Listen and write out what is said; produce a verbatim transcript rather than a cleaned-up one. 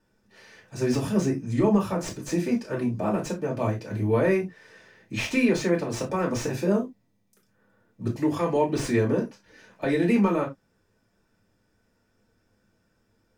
אז אני זוכר, זה יום אחד ספציפית, אני בא לצאת מהבית, אני רואה, אשתי יושבת על הספה עם הספר, בתנוחה מאוד מסוימת, הילדים על ה...